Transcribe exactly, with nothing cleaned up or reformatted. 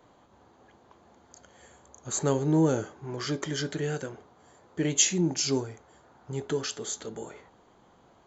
основное мужик лежит рядом причин джой не то что с тобой